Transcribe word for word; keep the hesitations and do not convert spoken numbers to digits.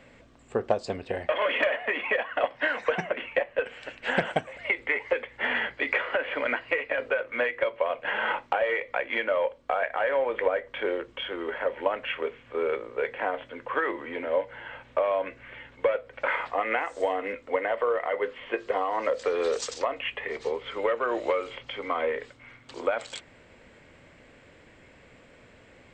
for Pet Sematary. Oh yeah, yeah. Well, yes, he did. Because when I had that makeup on, I, I you know, I, I always like to to have lunch with the the cast and crew, you know. Um, But on that one, whenever I would sit down at the lunch tables, whoever was to my left